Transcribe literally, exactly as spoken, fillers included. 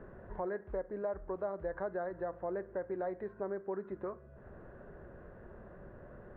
Folate প্যাপিলার প্রদাহ দেখা যায়, যা ফলেট প্যাপিলাইটিস নামে পরিচিত।